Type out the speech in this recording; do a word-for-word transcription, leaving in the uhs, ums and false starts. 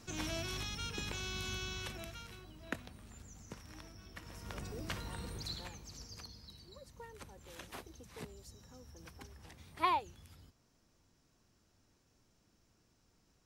What's Grandpa doing? I think he's bringing you some coal from the bunker. Hey!